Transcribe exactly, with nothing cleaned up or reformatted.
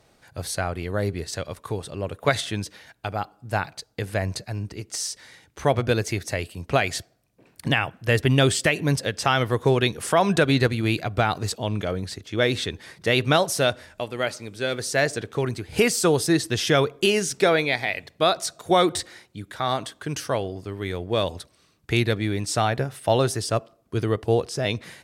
of Saudi Arabia. So, of course, a lot of questions about that event and its probability of taking place. Now, there's been no statement at time of recording from W W E about this ongoing situation. Dave Meltzer of the Wrestling Observer says that according to his sources, the show is going ahead, but, quote, you can't control the real world. P W Insider follows this up with a report saying